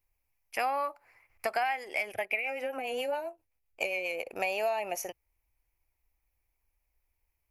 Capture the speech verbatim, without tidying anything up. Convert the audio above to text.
Yo tocaba el, el recreo y yo me iba, eh, me iba y me sentaba